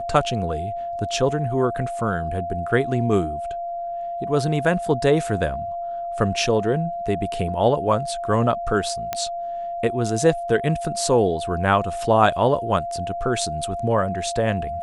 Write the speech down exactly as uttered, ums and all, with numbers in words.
Touchingly, the children who were confirmed had been greatly moved. It was an eventful day for them. From children, they became all at once grown-up persons. It was as if their infant souls were now to fly all at once into persons with more understanding.